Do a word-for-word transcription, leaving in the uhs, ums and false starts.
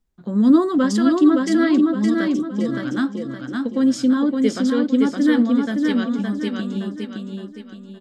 物の場所が決まってないものたちっていうのかな、ここにしまうっていう場所が決まってないものたちは基本的に